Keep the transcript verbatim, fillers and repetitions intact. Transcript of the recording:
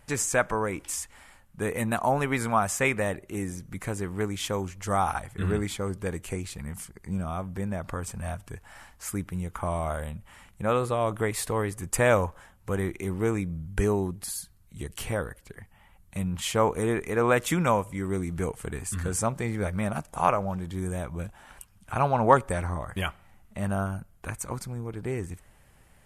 just separates the, and the only reason why I say that is because it really shows drive. It mm-hmm. really shows dedication. If you know, I've been that person that have to sleep in your car, and you know, those are all great stories to tell. But it, it really builds your character. And show it, it'll let you know if you're really built for this. Because mm-hmm. some things you're like, man, I thought I wanted to do that, but I don't want to work that hard. Yeah. And uh, that's ultimately what it is.